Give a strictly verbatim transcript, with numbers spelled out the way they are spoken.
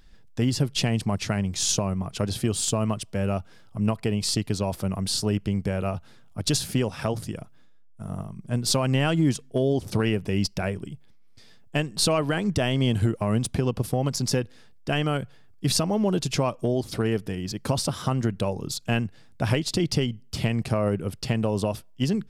These have changed my training so much. I just feel so much better. I'm not getting sick as often. I'm sleeping better. I just feel healthier. Um, and so I now use all three of these daily. And so I rang Damien, who owns Pillar Performance, and said, Damo, if someone wanted to try all three of these, it costs one hundred dollars. And the H T T ten code of ten dollars off isn't